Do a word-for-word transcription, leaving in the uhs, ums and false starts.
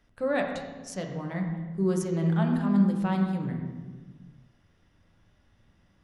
Correct, said Warner, who was in an uncommonly fine humor.